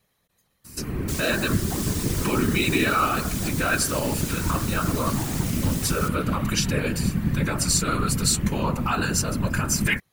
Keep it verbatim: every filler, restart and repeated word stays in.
Äh, Polymedia gibt die Geister auf am Januar und äh, wird abgestellt. Der ganze Service, der Support, alles. Also man kann es weg.